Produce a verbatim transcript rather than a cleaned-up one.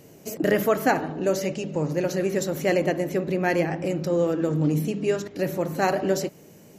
Reforzar los equipos de los servicios sociales de atención primaria en todos los municipios, reforzar los equipos